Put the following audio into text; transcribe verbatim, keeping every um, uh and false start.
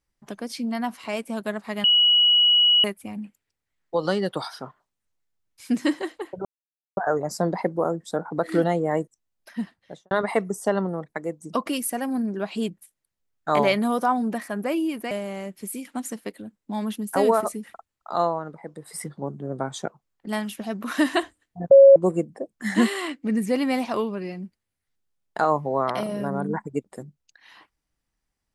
اعتقدش ان انا في حياتي هجرب حاجه يعني. والله ده تحفة قوي، اصلا بحبه قوي بصراحة، باكله ني عادي عشان انا بحب السلمون والحاجات دي. اوكي، سلمون الوحيد، اه. لان هو طعمه مدخن زي زي الفسيخ، نفس الفكره، ما هو مش مستوي هو الفسيخ. اه انا بحب الفسيخ برضه، انا بعشقه. لا انا مش بحبه. بحبه جدا. بالنسبه لي مالح اوفر يعني. اه هو أم... مملح جدا.